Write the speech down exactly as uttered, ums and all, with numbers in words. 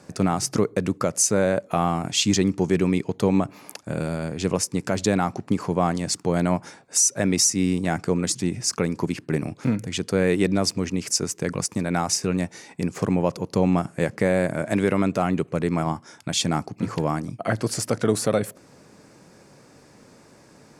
Je to nástroj edukace a šíření povědomí o tom, že vlastně každé nákupní chování je spojeno s emisí nějakého množství skleníkových plynů. Hmm. Takže to je jedna z možných cest, jak vlastně nenásilně informovat o tom, jaké environmentální dopady má naše nákupní chování. A je to cesta, kterou se Rajv